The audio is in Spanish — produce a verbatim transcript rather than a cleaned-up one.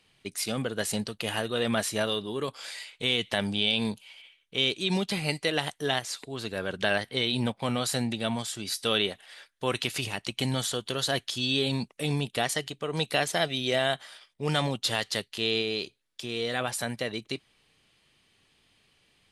adicción, ¿verdad? Siento que es algo demasiado duro. Eh, también, eh, y mucha gente la- las juzga, ¿verdad? Eh, y no conocen, digamos, su historia. Porque fíjate que nosotros aquí en, en mi casa, aquí por mi casa, había una muchacha que, que era bastante adicta